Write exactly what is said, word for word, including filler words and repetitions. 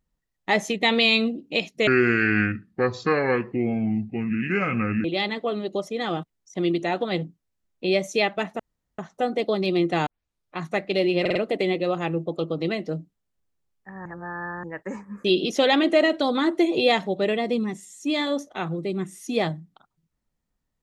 Así también, este, Eh, pasaba con, con Liliana. Liliana cuando me cocinaba, se me invitaba a comer. Ella hacía pasta bastante condimentada, hasta que le dijeron que tenía que bajarle un poco el condimento. Ah, imagínate. Sí, y solamente era tomate y ajo, pero era demasiados ajos, demasiado.